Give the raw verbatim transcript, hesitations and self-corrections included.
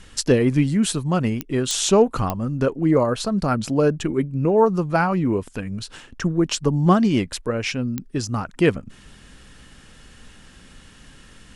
Today, the use of money is so common that we are sometimes led to ignore the value of things to which the money expression is not given.